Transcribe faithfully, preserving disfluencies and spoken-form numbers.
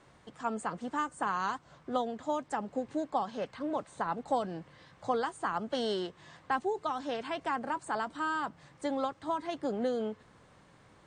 คำสั่งพิพากษาลงโทษจำคุกผู้ก่อเหตุทั้งหมดสามคนคนละสามปีแต่ผู้ก่อเหตุให้การรับสารภาพจึงลดโทษให้กึ่งหนึ่ง